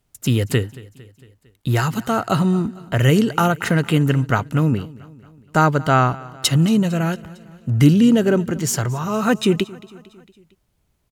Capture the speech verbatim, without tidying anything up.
अस्ति यत् यावता अहं रैल् आरक्षणकेन्द्रं प्राप्नोमि तावता चेन्नैनगरात् दिल्लीनगरं प्रति सर्वाः चीटि